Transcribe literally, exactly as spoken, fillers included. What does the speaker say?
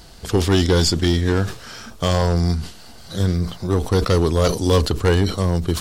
For you guys to be here. Um, and real quick, I would li- love to pray um, before